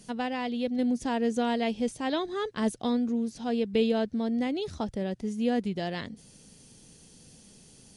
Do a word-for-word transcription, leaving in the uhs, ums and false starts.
پیامبر علی ابن موسی رضا علیه السلام هم از آن روزهای به یاد ماندنی خاطرات زیادی دارند.